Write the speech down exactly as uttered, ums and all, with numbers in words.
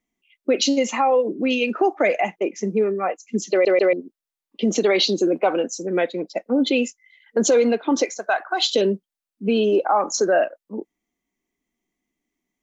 which is how we incorporate ethics and human rights consideration, considerations in the governance of emerging technologies. And so in the context of that question, the answer that